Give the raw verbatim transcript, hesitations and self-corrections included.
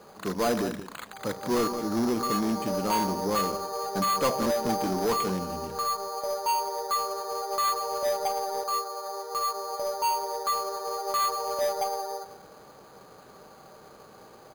provided by poor rural communities around the world, and stop listening to the water engineers.